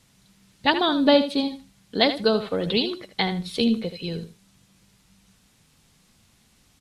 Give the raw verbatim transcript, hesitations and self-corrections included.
Come on, Betty, let's go for a drink and sing a few.